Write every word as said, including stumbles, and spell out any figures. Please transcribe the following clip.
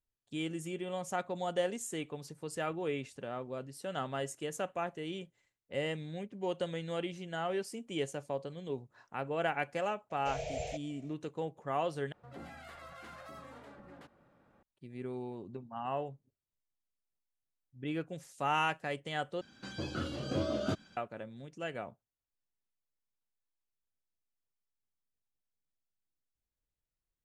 que eles iriam lançar como uma D L C, como se fosse algo extra, algo adicional, mas que essa parte aí é muito boa também no original e eu senti essa falta no novo. Agora, aquela parte que luta com o Krauser, né? Que virou do mal, briga com faca, aí tem a toda... Cara, é muito legal.